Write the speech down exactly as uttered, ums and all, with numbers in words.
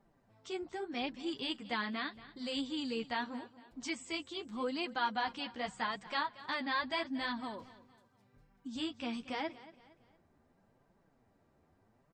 किंतु मैं भी एक दाना ले ही लेता हूँ, जिससे कि भोले बाबा के प्रसाद का अनादर न हो। ये कहकर